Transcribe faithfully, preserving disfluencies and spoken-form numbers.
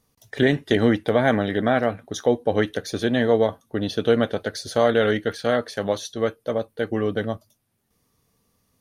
Klienti ei huvita vähimalgi määral, kus kaupa hoitakse senikaua, kuni see toimetatakse saalile õigeks ajaks ja vastuvõetavate kuludega.